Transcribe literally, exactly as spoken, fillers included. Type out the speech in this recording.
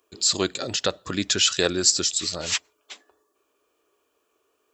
zurück, anstatt politisch realistisch zu sein.